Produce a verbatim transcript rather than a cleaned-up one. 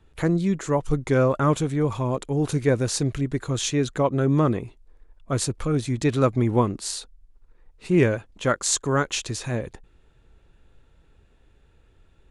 Can you drop a girl out of your heart altogether simply because she has got no money? I suppose you did love me once." Here Jack scratched his head.